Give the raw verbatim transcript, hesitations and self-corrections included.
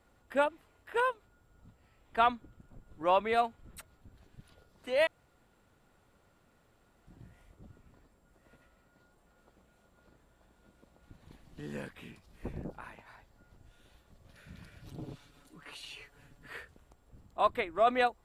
Come, come, come, Romeo. There. Lucky. Okay, Romeo.